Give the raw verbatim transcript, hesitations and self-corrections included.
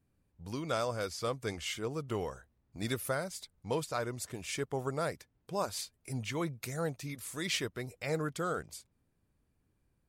Blue Nile has something she'll adore. Need it fast? Most items can ship overnight. Plus, enjoy guaranteed free shipping and returns.